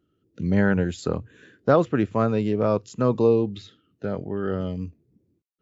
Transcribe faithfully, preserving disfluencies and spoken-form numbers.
the Mariners. So that was pretty fun. They gave out snow globes that were um,